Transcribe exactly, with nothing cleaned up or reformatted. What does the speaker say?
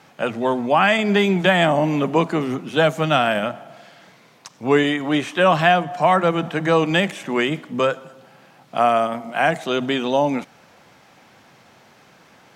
As we're winding down the book of Zephaniah, we we still have part of it to go next week, but uh, actually it'll be the longest.